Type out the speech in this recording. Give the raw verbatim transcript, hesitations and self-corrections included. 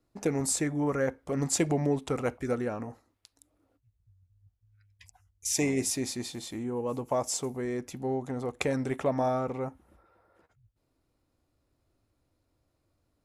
Non seguo rap, non seguo molto il rap italiano. Sì, sì, sì, sì, sì, io vado pazzo per tipo, che ne so, Kendrick Lamar.